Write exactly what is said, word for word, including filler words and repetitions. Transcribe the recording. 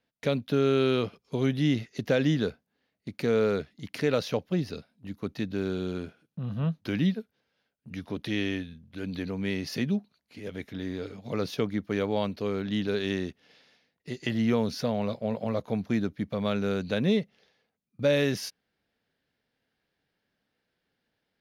Quand, heu, Rudy est à Lille et qu'il crée la surprise du côté de Mmh mh. de Lille, du côté d'un dénommé Seydou, qui avec les, heu, relations qu'il peut y avoir entre Lille et et et Lyon, ça on l'a on on l'a compris depuis pas mal, heu, d'années, beh, c